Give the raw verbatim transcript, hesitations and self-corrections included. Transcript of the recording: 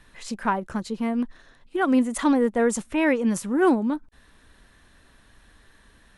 she cried, clenching him. You don't mean to tell me that there is a fairy in this room?